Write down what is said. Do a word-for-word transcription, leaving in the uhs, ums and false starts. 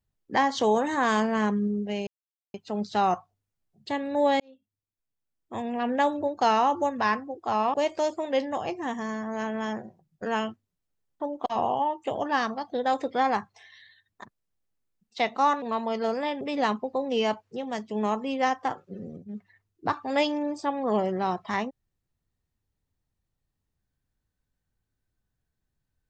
đa số là làm về trồng trọt, chăn nuôi. Ừ, làm nông cũng có, buôn bán cũng có. Quê tôi không đến nỗi là là là là không có chỗ làm các thứ đâu. Thực ra là trẻ con nó mới lớn lên đi làm khu công nghiệp, nhưng mà chúng nó đi ra tận Bắc Ninh xong rồi là Thái